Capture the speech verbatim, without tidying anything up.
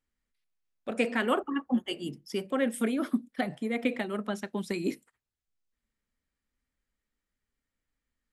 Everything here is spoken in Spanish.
Porque calor vas a conseguir. Si es por el frío, tranquila que calor vas a conseguir.